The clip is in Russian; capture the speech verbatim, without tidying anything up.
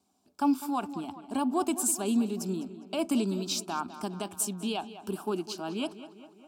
Комфортнее работать со своими людьми. Это ли не мечта, когда к тебе приходит человек,